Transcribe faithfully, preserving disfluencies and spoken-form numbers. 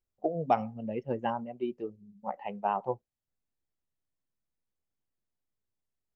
cũng bằng phần đấy thời gian em đi từ ngoại thành vào thôi.